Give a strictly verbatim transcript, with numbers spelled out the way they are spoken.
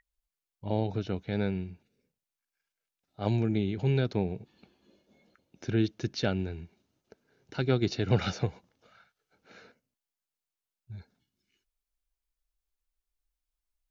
어, 그죠. 걔는 아무리 혼내도 들, 듣지 않는 타격이 제로라서.